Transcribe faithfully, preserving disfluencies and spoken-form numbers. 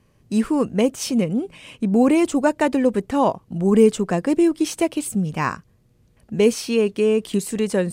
이후 맷 씨는 모래 조각가들로부터 모래 조각을 배우기 시작했습니다. 맷 씨에게 기술을 전수